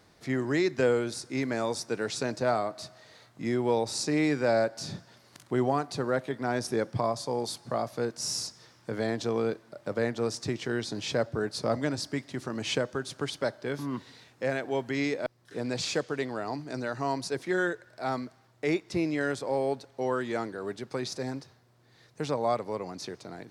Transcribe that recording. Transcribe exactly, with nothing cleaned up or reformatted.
If you read those emails that are sent out, you will see that we want to recognize the apostles, prophets, evangel- evangelists, teachers, and shepherds. So I'm going to speak to you from a shepherd's perspective, mm. and it will be uh, in the shepherding realm in their homes. If you're um, eighteen years old or younger, would you please stand? There's a lot of little ones here tonight.